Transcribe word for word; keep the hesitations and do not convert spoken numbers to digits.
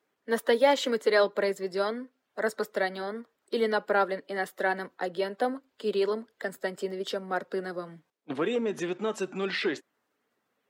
Настоящий материал произведен, распространен или направлен иностранным агентом Кириллом Константиновичем Мартыновым. Время девятнадцать ноль шесть.